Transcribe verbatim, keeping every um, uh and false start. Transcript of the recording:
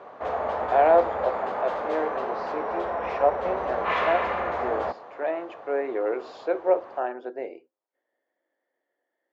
Arabs often appear in the city, shopping and chanting their strange prayers several times a day.